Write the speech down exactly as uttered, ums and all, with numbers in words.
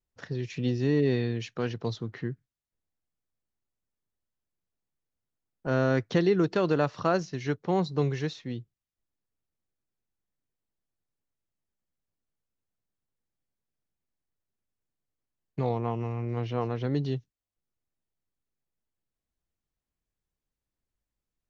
Très utilisé, et je sais pas, j'ai pensé au cul. Euh, quel est l'auteur de la phrase Je pense donc je suis? Non, non, non, non, on l'a jamais dit.